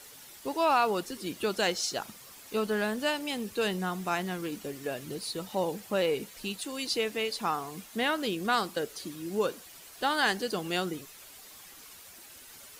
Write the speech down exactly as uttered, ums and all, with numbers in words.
不过啊，我自己就在想，有的人在面对 non-binary 的人的时候，会提出一些非常没有礼貌的提问。当然，这种没有礼